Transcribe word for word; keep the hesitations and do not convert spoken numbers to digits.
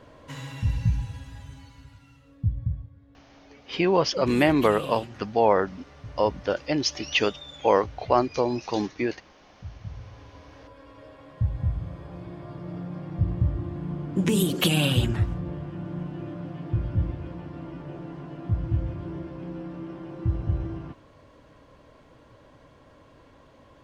He was a member of the board of the Institute for Quantum Computing. The game.